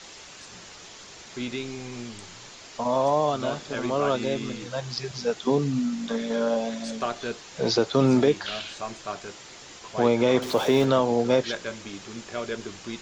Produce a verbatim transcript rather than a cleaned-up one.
feeding. اه انا not اخر مرة جايب من everybody هناك زيت زيتون آه، started زيتون easily. بكر Uh, some started quite وجايب hard, so طحينة وجايب let them be. Don't tell them to breathe